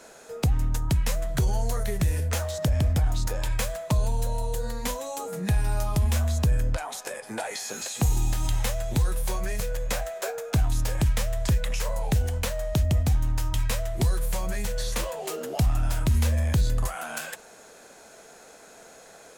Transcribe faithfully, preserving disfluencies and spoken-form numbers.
Go on working it, bounce that, bounce that. Oh, move now, bounce that, bounce that, nice and smooth. Work for me, bounce that, take control. Work for me, slow wine, fast grind.